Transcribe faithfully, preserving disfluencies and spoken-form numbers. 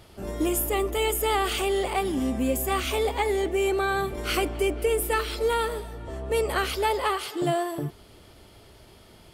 لسه انت يا ساحل قلبي يا ساحل قلبي مع حتة سحلة من أحلى الأحلام.